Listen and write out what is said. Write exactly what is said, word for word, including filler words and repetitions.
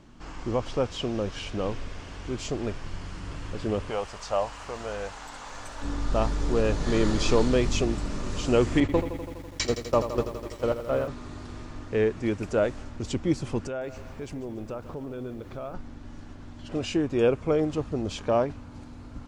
We've actually had some nice snow recently, as you might be able to tell from uh, that, where me and my son made some snow people uh, the other day. It's a beautiful day. Here's my mum and dad coming in in the car. Just going to show you the airplanes up in the sky.